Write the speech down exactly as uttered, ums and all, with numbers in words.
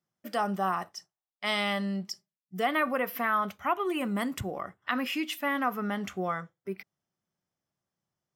have done that. And then I would have found probably a mentor. I'm a huge fan of a mentor because